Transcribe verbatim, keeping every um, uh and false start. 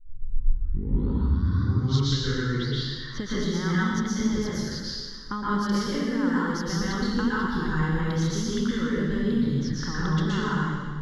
Most barriers, such as mountains and deserts, almost every valley is found to be occupied by a distinct group of Indians called a tribe.